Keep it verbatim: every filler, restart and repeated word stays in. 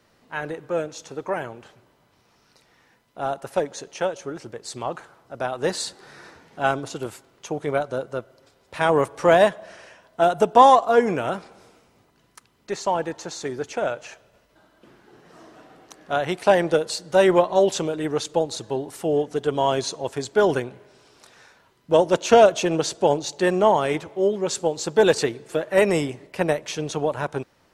and it burnt to the ground. Uh, the folks at church were a little bit smug about this, um, sort of talking about the, the power of prayer. Uh, the bar owner decided to sue the church. Uh, he claimed that they were ultimately responsible for the demise of his building. Well, the church, in response, denied all responsibility for any connection to what happened.